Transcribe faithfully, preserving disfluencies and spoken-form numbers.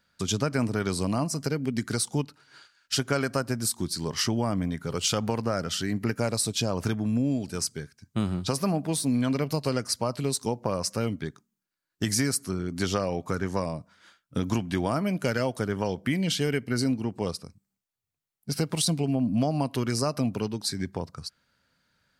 Societatea între rezonanță trebuie de crescut și calitatea discuțiilor, și oamenii, căroci, și abordarea, și implicarea socială. Trebuie multe aspecte. Uh-huh. Și asta m-a pus, mi-a îndreptat alea cu spatele, că, opa, stai un pic. Există deja o careva grup de oameni care au careva opinii și eu reprezint grupul ăsta. Este pur și simplu m-am maturizat în producție de podcast.